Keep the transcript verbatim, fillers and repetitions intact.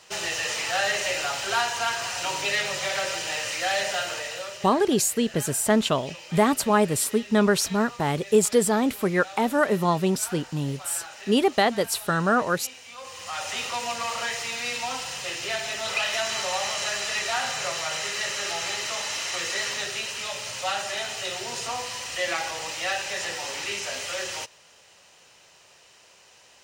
Necesidades en la plaza, no queremos que haga sus necesidades alrededor. Quality sleep is essential. That's why the Sleep Number Smart Bed is designed for your ever-evolving sleep needs. Need a bed that's firmer or... Así como lo recibimos, el día que nos vayamos lo vamos a entregar, pero a partir de este momento, pues este sitio va a ser de uso de la comunidad que se moviliza. Entonces,